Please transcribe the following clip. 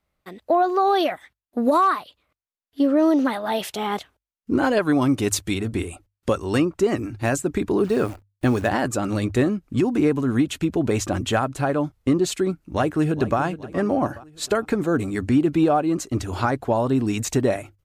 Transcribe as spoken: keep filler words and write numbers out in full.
or a lawyer. Why? You ruined my life, Dad. Not everyone gets B two B, but LinkedIn has the people who do. And with ads on LinkedIn, you'll be able to reach people based on job title, industry, likelihood to buy, and more. Start converting your B two B audience into high-quality leads today.